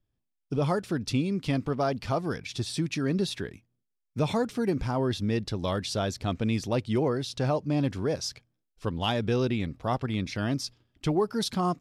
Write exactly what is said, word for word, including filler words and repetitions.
The Hartford team can provide coverage to suit your industry. The Hartford empowers mid to large-size companies like yours to help manage risk, from liability and property insurance to workers' comp